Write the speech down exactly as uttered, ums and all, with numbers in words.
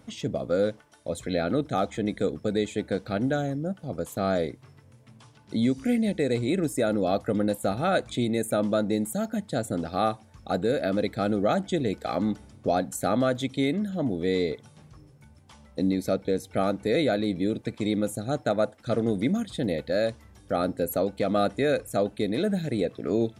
අවශ්‍ය බව ඔස්ට්‍රේලියානු තාක්ෂණික උපදේශක කණ්ඩායම පවසයි. යුක්‍රේනයට එරෙහි රුසියානු ආක්‍රමණ සහ චීනය සම්බන්ධයෙන් සාකච්ඡා සඳහා අද ඇමරිකානු රාජ්‍ය ලේකම් වාඩ් සමාජිකයන් හමුවේ. නිව් සවුත් වේල්ස් ප්‍රාන්තය යළි විවෘත කිරීම සහ තවත් කරුණු විමර්ශනයට ප්‍රාන්ත සෞඛ්‍ය අමාත්‍ය සෞඛ්‍ය නිලධාරිය ඇතුළු